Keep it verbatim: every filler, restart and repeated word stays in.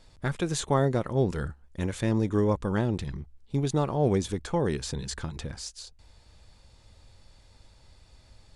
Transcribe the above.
After the squire got older, and a family grew up around him, he was not always victorious in his contests.